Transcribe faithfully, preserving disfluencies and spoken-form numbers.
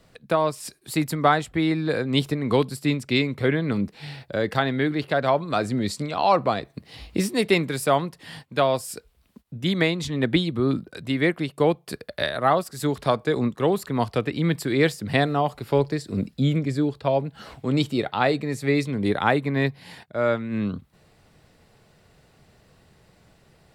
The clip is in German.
dass sie zum Beispiel nicht in den Gottesdienst gehen können und äh, keine Möglichkeit haben, weil sie müssen ja arbeiten. Ist es nicht interessant, dass die Menschen in der Bibel, die wirklich Gott herausgesucht hatte und groß gemacht hatte, immer zuerst dem Herrn nachgefolgt ist und ihn gesucht haben und nicht ihr eigenes Wesen und ihr eigene ähm,